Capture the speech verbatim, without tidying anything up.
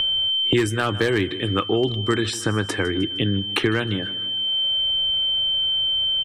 He is now buried in the Old British Cemetery in Kyrenia.